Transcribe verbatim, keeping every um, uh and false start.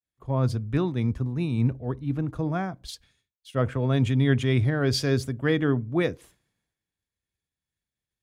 cause a building to lean or even collapse. Structural engineer Jay Harris says the greater width